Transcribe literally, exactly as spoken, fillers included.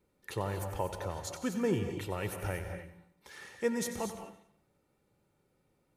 Clive Podcast with me, Clive Payne. In this pod...